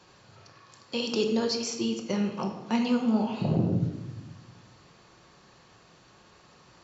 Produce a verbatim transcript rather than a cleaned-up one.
They did not see them anymore.